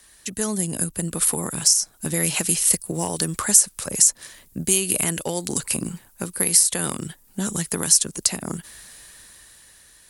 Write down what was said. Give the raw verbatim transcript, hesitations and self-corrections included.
A building opened before us, a very heavy, thick-walled, impressive place, big and old-looking, of gray stone, not like the rest of the town.